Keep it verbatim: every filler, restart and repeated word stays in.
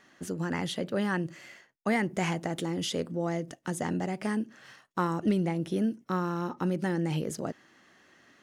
zuhanás egy olyan, olyan tehetetlenség volt az embereken, a mindenkin, a, amit nagyon nehéz volt.